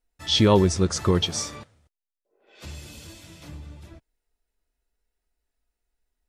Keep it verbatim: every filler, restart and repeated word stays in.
She always looks gorgeous.